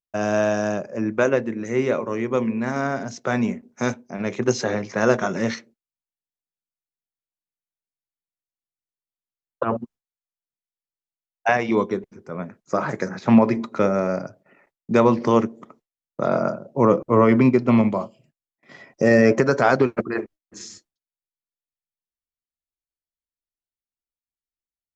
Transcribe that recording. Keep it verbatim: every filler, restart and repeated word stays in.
آه البلد اللي هي قريبة منها اسبانيا. ها انا كده سهلتها لك على الاخر. طب ايوه كده تمام صح كده، عشان مضيق آه، جبل طارق، فقر- قريبين جدا من بعض. آه كده تعادل يا برنس.